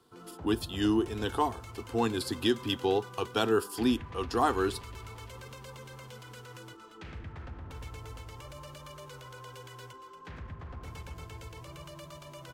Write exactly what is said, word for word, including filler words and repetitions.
with you in the car. The point is to give people a better fleet of drivers.